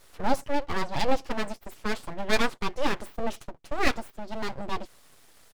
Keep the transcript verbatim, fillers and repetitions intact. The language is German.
Floskeln, aber so ähnlich kann man sich das vorstellen. Wie war das bei dir? Hattest du eine Struktur? Hattest du jemanden, der dich